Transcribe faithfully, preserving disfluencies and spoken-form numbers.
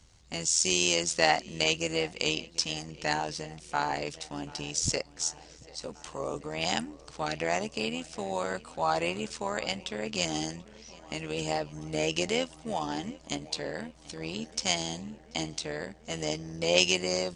And C is that negative eighteen thousand five hundred twenty-six. So program quadratic eighty-four, quad eighty-four, enter again. And we have negative one, enter, three ten, enter, and then negative